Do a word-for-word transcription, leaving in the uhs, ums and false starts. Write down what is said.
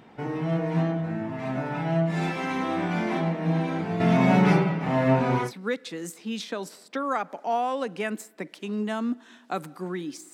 Riches he shall stir up all against the kingdom of Greece.